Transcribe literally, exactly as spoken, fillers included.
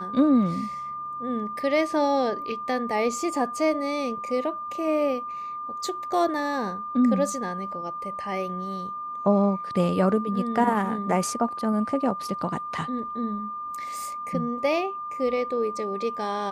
음. 음, 그래서 일단 날씨 자체는 그렇게 막 춥거나 음. 그러진 않을 것 같아, 다행히. 어, 그래. 음, 여름이니까 음, 날씨 걱정은 크게 없을 것 같아. 음, 음. 음. 근데 그래도 이제 우리가